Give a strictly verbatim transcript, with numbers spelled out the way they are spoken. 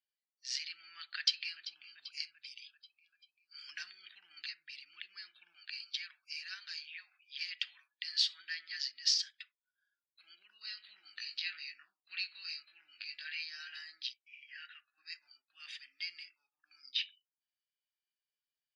ziri mu makkati g'enkulungo ebbiri. Munda mu nkulungo ebbiri mulimu enkulungo enjeru era nga yo yeetoolodde ensonda nnya zino essatu. Kungulu w'enkulungo enjeru eno kuliko enkulungo endala eya langi eya kakobe omukwafu ennene obulungi.